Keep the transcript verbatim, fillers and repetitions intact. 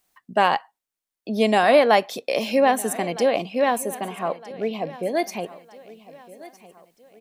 But, you know, like who else is going to do it? And who else is going to help rehabilitate